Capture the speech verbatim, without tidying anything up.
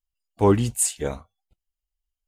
Policja.